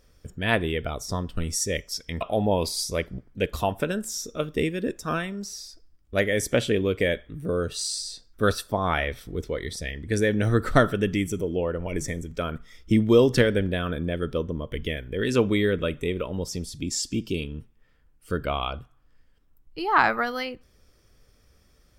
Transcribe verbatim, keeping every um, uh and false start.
with Maddie about Psalm twenty-six and almost like the confidence of David at times. Like I especially look at verse verse five with what you're saying, because they have no regard for the deeds of the Lord and what his hands have done. He will tear them down and never build them up again. There is a weird, like David almost seems to be speaking for God. Yeah, I relate